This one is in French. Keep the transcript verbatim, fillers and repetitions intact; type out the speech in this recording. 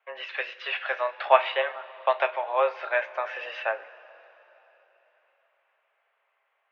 Le dispositif présente trois films. Pantapon Rose reste insaisissable.